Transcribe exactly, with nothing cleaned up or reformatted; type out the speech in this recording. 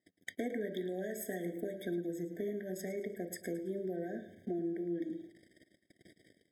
Edward Lowassa alikuwa kiongozi pendwa zaidi katika jimbo la Monduli.